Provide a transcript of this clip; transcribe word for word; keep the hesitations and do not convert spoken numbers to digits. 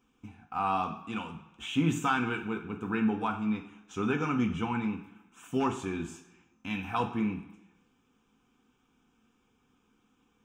Uh, you know, she signed with, with, with the Rainbow Wahine, so they're going to be joining forces and helping